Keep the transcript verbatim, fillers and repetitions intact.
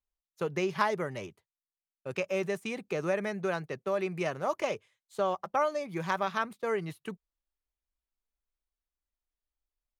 So they hibernate. Okay, es decir, que duermen durante todo el invierno. Okay, so apparently you have a hamster and it's too